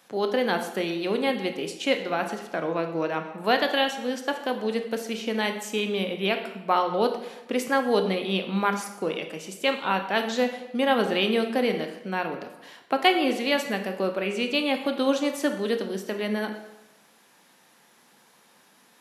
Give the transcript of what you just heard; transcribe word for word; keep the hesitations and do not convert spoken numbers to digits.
по тринадцатое июня две тысячи двадцать второго года. В этот раз выставка будет посвящена теме рек, болот, пресноводной и морской экосистем, а также мировоззрению коренных народов. Пока неизвестно, какое произведение художницы будет выставлено